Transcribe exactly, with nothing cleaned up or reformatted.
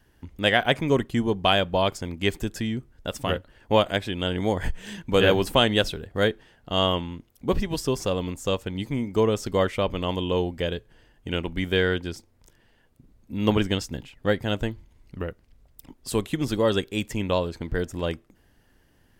Like, I, I can go to Cuba, buy a box, and gift it to you. That's fine. Right. Well, actually, not anymore. But yeah. that was fine yesterday, right? Um, but people still sell them and stuff. And you can go to a cigar shop and on the low get it. You know, it'll be there. Just nobody's going to snitch, right? Kind of thing. Right. So a Cuban cigar is like eighteen dollars compared to like